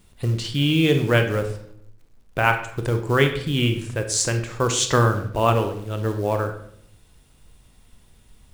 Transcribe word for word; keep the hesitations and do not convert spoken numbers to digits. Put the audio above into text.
And he and Redruth backed with a great heave that sent her stern bodily under water.